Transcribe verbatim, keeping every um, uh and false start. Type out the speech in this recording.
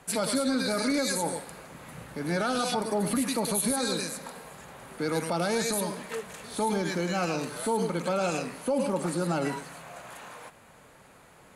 Situaciones de riesgo generadas por conflictos sociales, pero para eso son entrenados, son preparados, son profesionales.